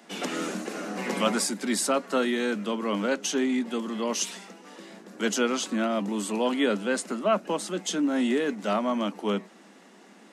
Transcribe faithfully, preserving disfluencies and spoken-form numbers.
dvadeset tri sata je, dobro vam veče i dobrodošli. Večerašnja bluzologija dvesta dva posvećena je damama koje